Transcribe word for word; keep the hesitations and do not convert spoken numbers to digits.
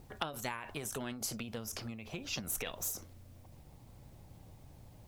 of that is going to be those communication skills.